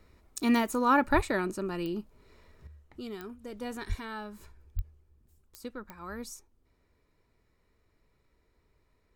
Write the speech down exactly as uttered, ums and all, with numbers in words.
And that's a lot of pressure on somebody, you know, that doesn't have superpowers.